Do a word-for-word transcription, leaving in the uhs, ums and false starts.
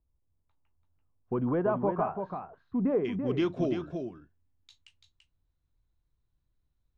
For the weather forecast, today go dey cold.